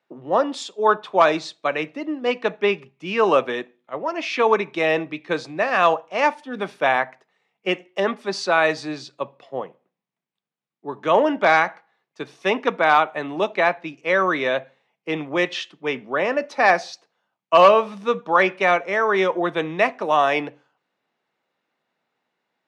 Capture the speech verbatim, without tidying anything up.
once or twice, but I didn't make a big deal of it. I want to show it again because now, after the fact, it emphasizes a point. We're going back to think about and look at the area in which we ran a test of the breakout area or the neckline